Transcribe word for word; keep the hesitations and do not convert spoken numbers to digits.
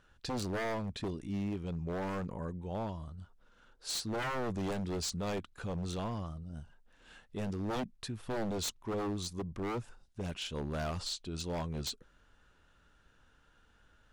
'Tis long till eve and morn are gone, slow the endless night comes on, and late to fullness grows the birth that shall last as long as